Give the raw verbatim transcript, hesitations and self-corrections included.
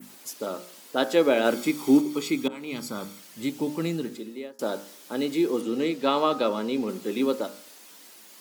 आसता ताच्या वेळारची खूब अशीं गाणीं आसात जीं कोंकणीन रचिल्लीं आसात आनी जीं अजुनूय गांवा गांवांनी म्हणटलीं वतात.